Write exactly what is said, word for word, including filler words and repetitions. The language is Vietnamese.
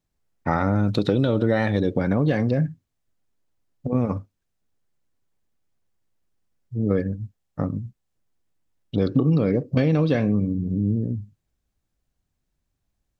À, tôi tưởng đâu tôi ra thì được bà nấu cho ăn chứ. Đúng không? Người à, được đúng người gấp mấy nấu cho ăn.